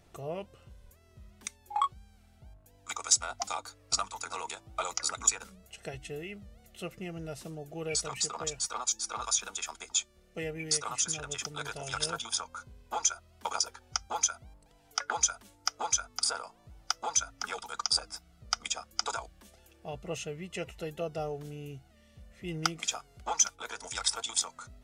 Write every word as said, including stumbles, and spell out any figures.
Kop. Wiko P S P, tak, znam tą technologię, ale od znak plus jeden. Czekajcie, i cofniemy na samą górę, tam się strona, pojawi... strona, strona dwieście siedemdziesiąt pięć. Pojawiły strona jakieś nowe komentarze. Jak stracił wzrok. Łączę, obrazek, łączę, łączę, łączę, zero, łączę, YouTube Z. Wicia, dodał. O, proszę, Wicia tutaj dodał mi filmik. Wicia, łączę, Legret mówi jak stracił wzrok.